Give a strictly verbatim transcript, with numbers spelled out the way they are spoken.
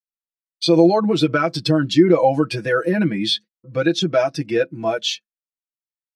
So the Lord was about to turn Judah over to their enemies, but it's about to get much